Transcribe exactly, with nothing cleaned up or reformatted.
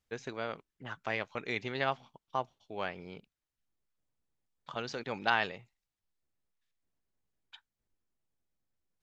รู้สึกว่าอยากไปกับคนอื่นที่ไม่ใช่ครอบครอบครัวอย่างนี้ความรู้สึกที่ผมได้เลย